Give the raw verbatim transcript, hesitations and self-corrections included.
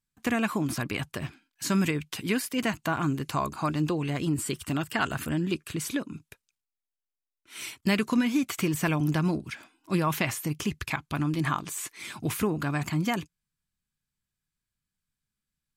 Ett relationsarbete som Rut just i detta andetag har den dåliga insikten att kalla för en lycklig slump. När du kommer hit till Salong d'Amour och jag fäster klippkappan om din hals och frågar vad jag kan hjälpa